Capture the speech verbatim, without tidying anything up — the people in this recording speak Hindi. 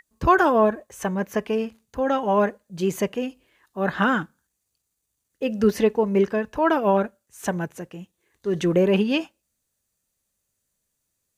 थोड़ा और समझ सके, थोड़ा और जी सके और हाँ, एक दूसरे को मिलकर थोड़ा और समझ सकें। तो जुड़े रहिए।